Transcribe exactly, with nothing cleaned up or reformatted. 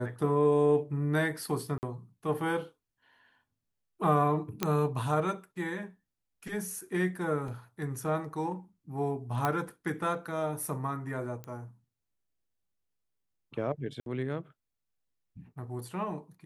तो नेक्स्ट सोचने दो। तो फिर अ, अ, भारत के किस एक अ, इंसान को वो भारत पिता का सम्मान दिया जाता है? क्या फिर से बोलिएगा आप? मैं पूछ रहा हूँ